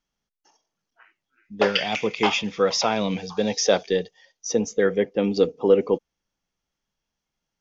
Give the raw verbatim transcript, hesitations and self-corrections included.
Their application for asylum has been accepted, since they're victims of political